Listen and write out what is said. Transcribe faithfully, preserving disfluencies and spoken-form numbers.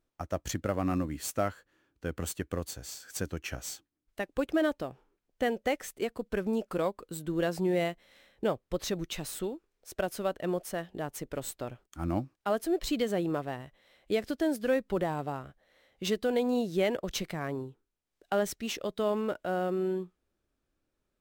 A ta příprava na nový vztah, to je prostě proces, chce to čas. Tak pojďme na to. Ten text jako první krok zdůrazňuje, no, potřebu času, zpracovat emoce, dát si prostor. Ano. Ale co mi přijde zajímavé, jak to ten zdroj podává, že to není jen o čekání, ale spíš o tom, um,